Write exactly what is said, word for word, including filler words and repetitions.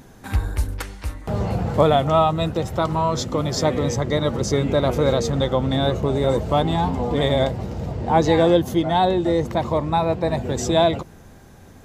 Hola, nuevamente estamos con Isaac Ben-Zaken, el presidente de la Federación de Comunidades Judías de España. Eh, ha llegado el final de esta jornada tan especial.